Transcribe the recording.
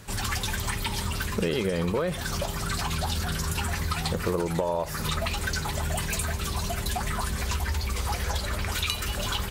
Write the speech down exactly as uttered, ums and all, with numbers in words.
Where are you going, boy? Go for a little bath.